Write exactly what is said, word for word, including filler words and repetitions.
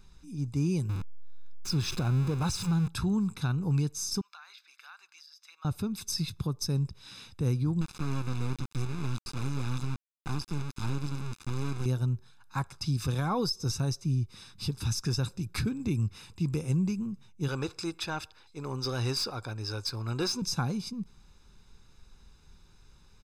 Ideen zustande, was man tun kann, um jetzt zum Beispiel gerade dieses Thema fünfzig Prozent der Jugendfeuerwehrleute in zwei Jahren aus den freiwilligen Feuerwehren aktiv raus. Das heißt, die, ich hätte fast gesagt, die kündigen, die beendigen ihre Mitgliedschaft in unserer Hilfsorganisation. Und das ist ein Zeichen,